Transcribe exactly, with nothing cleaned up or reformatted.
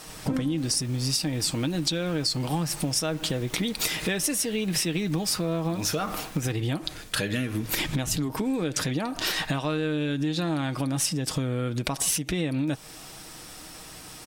accompagné de ses musiciens et son manager et son grand responsable qui est avec lui. Euh, c'est Cyril. Cyril, bonsoir. Bonsoir. Vous allez bien ? Très bien, et vous ? Merci beaucoup, euh, très bien. Alors euh, déjà, un grand merci d'être, de participer à